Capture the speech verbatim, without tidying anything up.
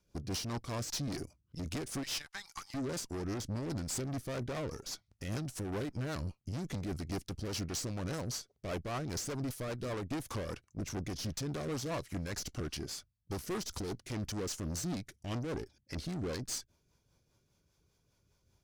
Additional cost to you. You get free shipping on U S orders more than seventy-five dollars. And for right now, you can give the gift of pleasure to someone else by buying a seventy-five dollars gift card, which will get you ten dollars off your next purchase. The first clip came to us from Zeke on Reddit, and he writes,